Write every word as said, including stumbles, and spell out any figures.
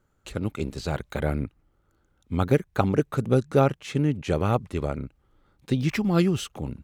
کھینُک انتظار کران، مگر کمرٕ خدمتگار چھنہٕ جواب دوان تہٕ یہ چھ مایوس کن۔